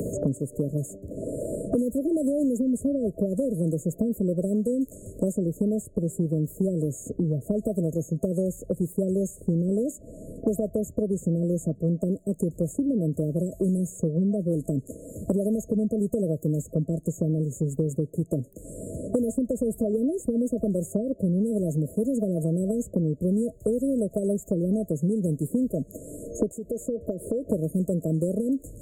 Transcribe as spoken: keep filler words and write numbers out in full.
con sus tierras. En el programa de hoy nos vamos ahora a Ecuador, donde se están celebrando las elecciones presidenciales y a falta de los resultados oficiales finales, los datos provisionales apuntan a que posiblemente habrá una segunda vuelta. Hablaremos con un politólogo que nos comparte su análisis desde Quito. En asuntos australianos vamos a conversar con una de las mujeres galardonadas con el premio Héroe Local Australiano dos mil veinticinco. Su exitoso café que regenta en Canberra